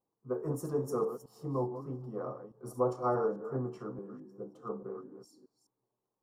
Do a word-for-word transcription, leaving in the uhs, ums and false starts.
The incidence of hemiplegia is much higher in premature babies than term babies.